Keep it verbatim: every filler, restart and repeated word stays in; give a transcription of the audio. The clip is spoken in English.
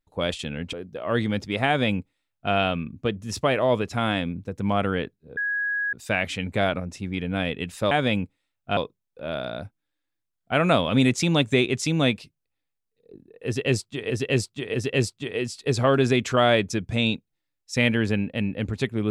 question or the argument to be having. Um, but despite all the time that the moderate uh, faction got on T V tonight, it felt having, uh, uh, I don't know. I mean, it seemed like they, it seemed like as, as, as, as, as, as, as, as hard as they tried to paint Sanders and, and, and particularly